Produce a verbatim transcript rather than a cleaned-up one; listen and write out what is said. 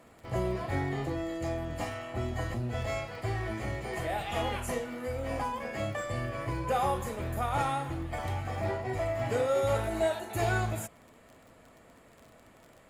Yeah, on a tin roof, dogs in the car, nothing left to do but